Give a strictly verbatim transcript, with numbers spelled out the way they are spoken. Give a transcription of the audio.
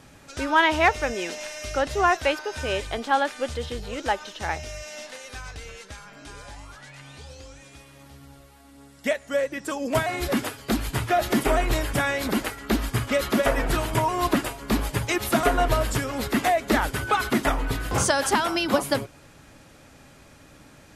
We want to hear from you. Go to our Facebook page and tell us what dishes you'd like to try. Get ready to wine, cause it's whining time. Get ready to move, it's all about you. Hey girl, back it up. So tell me, what's the